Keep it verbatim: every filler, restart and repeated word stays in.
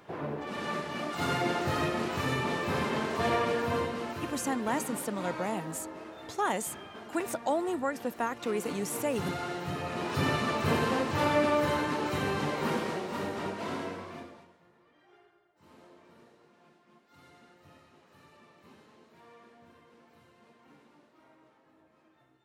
eighty percent less than similar brands. Plus, Quince only works with factories that use safe.